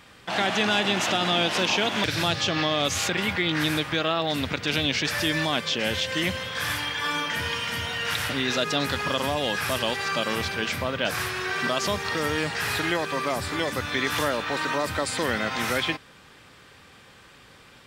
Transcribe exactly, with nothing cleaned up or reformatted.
один-один становится счет. Перед матчем с Ригой не набирал он на протяжении шести матчей очки. И затем, как прорвало, пожалуйста, вторую встречу подряд. Бросок и... С лета, да, с лета переправил после броска Совина. Это не защитник.